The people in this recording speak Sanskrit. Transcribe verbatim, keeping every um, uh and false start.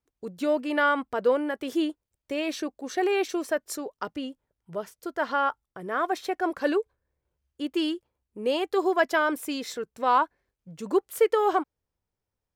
उद्योगिनां पदोन्नतिः तेषु कुशलेषु सत्सु अपि वस्तुतः अनावश्यकं खलु इति नेतुः वचांसि श्रुत्वा जुगुप्सितोऽहम्।